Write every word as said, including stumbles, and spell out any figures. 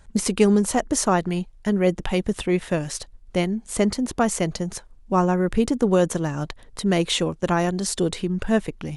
Mister Gilman sat beside me and read the paper through first, then sentence by sentence, while I repeated the words aloud to make sure that I understood him perfectly.